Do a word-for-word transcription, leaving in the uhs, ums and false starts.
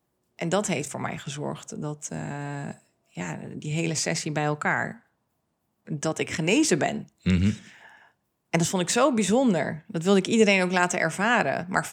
En dat heeft voor mij gezorgd dat uh, ja, die hele sessie bij elkaar, dat ik genezen ben. Mm-hmm. En dat vond ik zo bijzonder. Dat wilde ik iedereen ook laten ervaren. Maar